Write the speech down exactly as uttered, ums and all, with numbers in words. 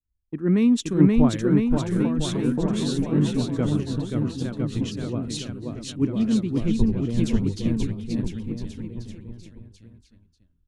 It remains to inquire how so government's application to us would even be capable of answering its answer.